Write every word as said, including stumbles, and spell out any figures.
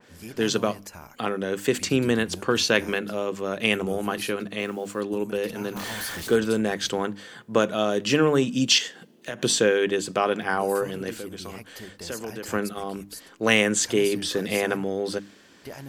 There's about, I don't know, fifteen minutes per segment of uh, animal. Might show an animal for a little bit and then go to the next one. But uh, generally each episode is about an hour, and they focus on several different um, landscapes and animals.